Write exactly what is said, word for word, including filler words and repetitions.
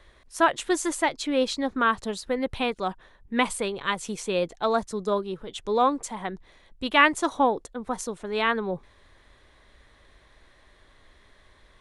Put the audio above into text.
Such was the situation of matters when the pedlar, missing, as he said, a little doggy which belonged to him, began to halt and whistle for the animal.